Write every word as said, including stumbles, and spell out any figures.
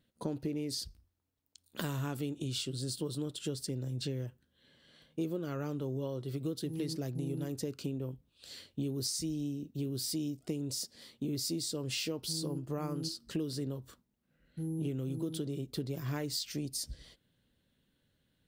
companies are having issues. This was not just in Nigeria. Even around the world, if you go to a place mm-hmm. like the United Kingdom, you will see you will see things. You will see some shops, mm-hmm. some brands closing up. Mm-hmm. You know, you go to the to the high streets.